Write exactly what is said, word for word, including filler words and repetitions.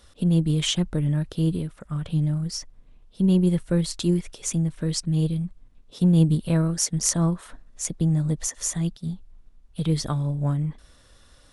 He may be a shepherd in Arcadia for aught he knows. He may be the first youth kissing the first maiden. He may be Eros himself, sipping the lips of Psyche. It is all one.